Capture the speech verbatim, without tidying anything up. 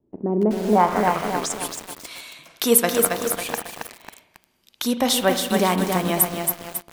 Már meg kész vagy, kész vagy, kész vagy. Képes vagy irányítani az